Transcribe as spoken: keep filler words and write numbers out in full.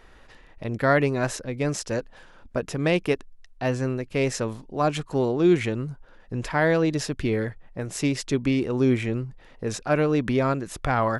and guarding us against it, but to make it, as in the case of logical illusion, entirely disappear and cease to be illusion is utterly beyond its power